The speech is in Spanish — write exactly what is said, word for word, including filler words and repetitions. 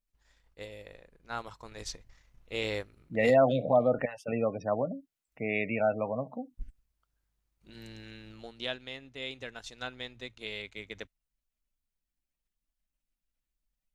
Eh, nada más con ese. Eh, ¿Y hay algún jugador que haya salido que sea bueno? Que digas, lo conozco. mm, mundialmente, internacionalmente, que, que, que te